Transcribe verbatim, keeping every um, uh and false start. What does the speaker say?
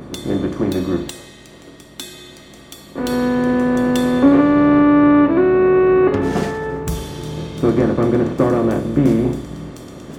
in between the groups. So again, if I'm going to start on that B,